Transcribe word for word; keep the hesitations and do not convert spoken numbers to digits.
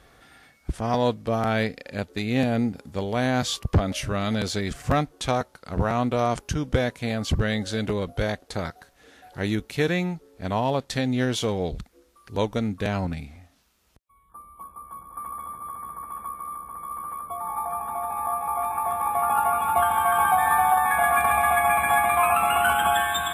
followed by, at the end, the last punch run is a front tuck, a round off, two back handsprings into a back tuck. Are you kidding? And all at ten years old. Logan Downey.